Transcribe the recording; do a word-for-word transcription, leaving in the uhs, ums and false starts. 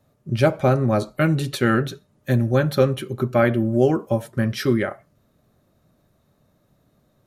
Japan was undeterred and went on to occupy the whole of Manchuria.